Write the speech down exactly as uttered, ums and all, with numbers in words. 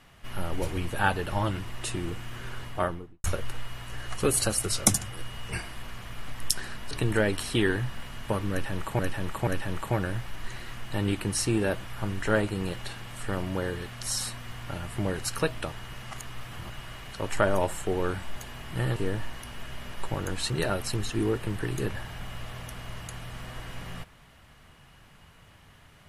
uh, what we've added on to our movie clip. So let's test this out. So you can drag here, bottom right hand corner, right hand corner, right hand corner, and you can see that I'm dragging it from where it's uh, from where it's clicked on. So I'll try all four, and here, corner. So yeah, it seems to be working pretty good.